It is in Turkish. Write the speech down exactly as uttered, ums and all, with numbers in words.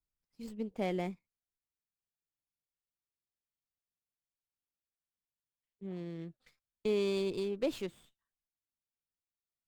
yüz bin T L. Hmm. Ee, beş yüz.